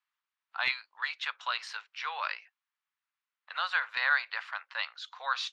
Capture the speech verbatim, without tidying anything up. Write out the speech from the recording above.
I reach a place of joy. And those are very different things. Coarse